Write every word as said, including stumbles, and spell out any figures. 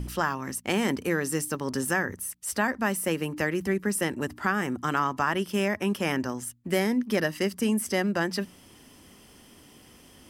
flowers, and irresistible desserts. Start by saving thirty-three percent with Prime on all body care and candles. Then get a fifteen stem bunch of